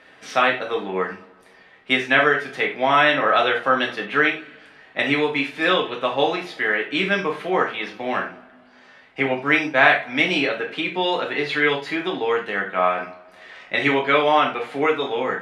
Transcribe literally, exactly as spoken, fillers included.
sight of the Lord. He is never to take wine or other fermented drink, and he will be filled with the Holy Spirit even before he is born. He will bring back many of the people of Israel to the Lord their God, and he will go on before the Lord